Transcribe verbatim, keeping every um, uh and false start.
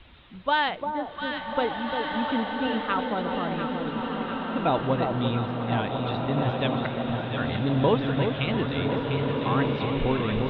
But just to, but you, you can see how far the party is going. About what it means, uh, just in this Democratic primary. I mean, most of the candidates aren't supporting